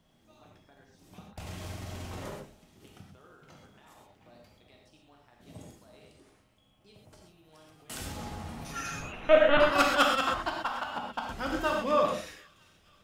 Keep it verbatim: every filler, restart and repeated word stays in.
much better spot. Third for now, but again, Team One had yet to play. If Team One wins. How did that work?